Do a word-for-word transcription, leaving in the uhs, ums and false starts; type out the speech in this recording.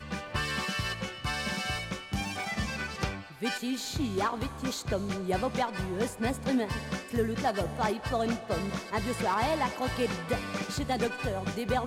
Wiecie chiard, wiecie stom, y a vos perdu un instrument. Le loup la va paille pour une pomme. Un deux soirs elle a croqué dedans. Chez un docteur des berges.